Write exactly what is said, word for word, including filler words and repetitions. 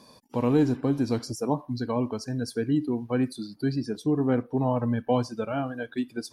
Paralleelselt baltisakslaste lahkumisega algas N S V Liidu valitsuse tõsisel survel Punaarmee baaside rajamine kõikides